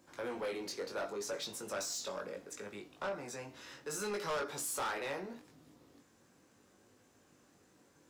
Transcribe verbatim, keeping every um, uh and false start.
I've been waiting to get to that blue section since I started. It's going to be amazing. This is in the color Poseidon.